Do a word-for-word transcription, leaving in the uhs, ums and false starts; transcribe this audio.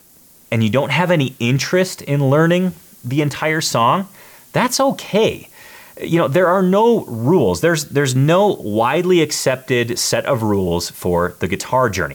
and you don't have any interest in learning the entire song, that's okay. You know, there are no rules. There's, there's no widely accepted set of rules for the guitar journey.